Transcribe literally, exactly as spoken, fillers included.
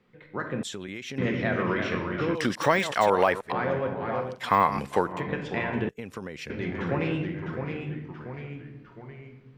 reconciliation, and adoration. Go to Christ Our Life Iowa dot com for tickets and information. The twenty twenty